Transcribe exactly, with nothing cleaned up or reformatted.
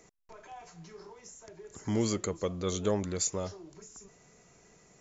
музыка под дождем для сна